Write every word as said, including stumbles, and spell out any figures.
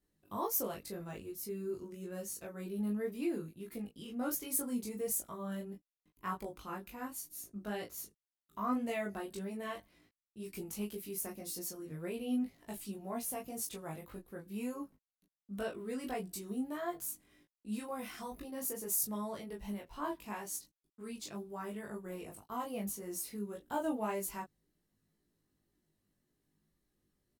Also like to invite you to leave us a rating and review. You can e- most easily do this on Apple Podcasts, but on there, by doing that, you can take a few seconds just to leave a rating, a few more seconds to write a quick review. But really by doing that, you are helping us as a small independent podcast reach a wider array of audiences who would otherwise have